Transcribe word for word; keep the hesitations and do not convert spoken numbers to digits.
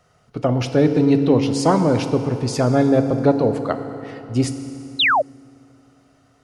Потому что это не то же самое, что профессиональная подготовка. Дис...